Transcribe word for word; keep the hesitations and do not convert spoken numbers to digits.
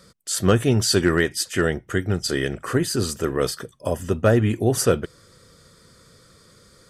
Smoking cigarettes during pregnancy increases the risk of the baby also